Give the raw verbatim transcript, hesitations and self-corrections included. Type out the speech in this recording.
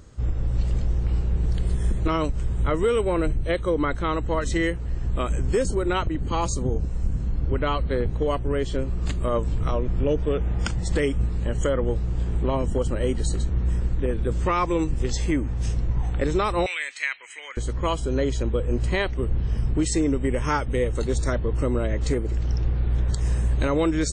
Now, I really want to echo my counterparts here. Uh, this would not be possible without the cooperation of our local, state, and federal law enforcement agencies. The, the problem is huge. And it's not only in Tampa, Florida, it's across the nation, but in Tampa, we seem to be the hotbed for this type of criminal activity. And I wanted to just